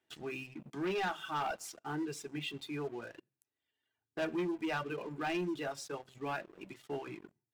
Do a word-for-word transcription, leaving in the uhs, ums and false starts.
we bring our hearts under submission to your word, that we will be able to arrange ourselves rightly before you,